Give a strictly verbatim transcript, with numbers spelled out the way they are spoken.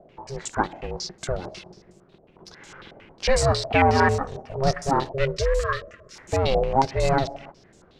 instructions to Jesus go on with the Redeemer, saying that he has